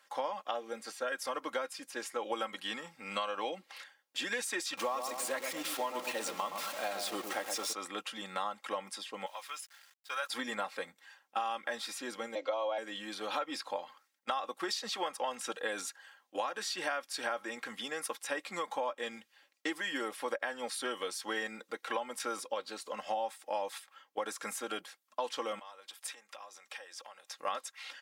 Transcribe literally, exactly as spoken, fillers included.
car, other than to say it's not a Bugatti, Tesla, or Lamborghini. Not at all. Julia says she drives exactly four hundred kays a month, as her practice is literally nine kilometers from her office. So that's really nothing. Um, and she says when they go away, they use her hubby's car. Now, the question she wants answered is, why does she have to have the inconvenience of taking her car in every year for the annual service when the kilometers are just on half of what is considered ultra low mileage of ten thousand kays on it, right?